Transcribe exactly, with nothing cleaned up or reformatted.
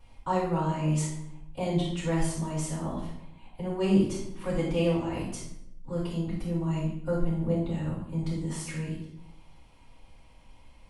I rise and dress myself and wait for the daylight, looking through my open window into the street.